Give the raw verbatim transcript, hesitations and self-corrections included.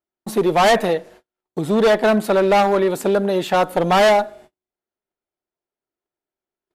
से रिवायत है, हुजूर अकरम सल्लल्लाहु अलैहि वसल्लम ने इरशाद फरमाया